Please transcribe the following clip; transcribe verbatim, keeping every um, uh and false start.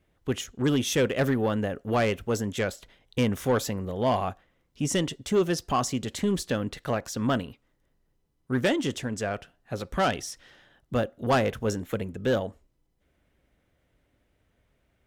which really showed everyone that Wyatt wasn't just enforcing the law, he sent two of his posse to Tombstone to collect some money. Revenge, it turns out, has a price, but Wyatt wasn't footing the bill.